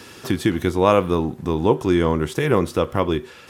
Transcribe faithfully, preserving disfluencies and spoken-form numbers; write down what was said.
too, too, because a lot of the the locally owned or state-owned stuff probably